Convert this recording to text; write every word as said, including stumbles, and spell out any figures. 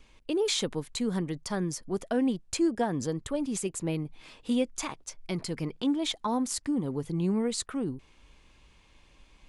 In a ship of two hundred tons with only two guns and twenty-six men, he attacked and took an English armed schooner with numerous crew.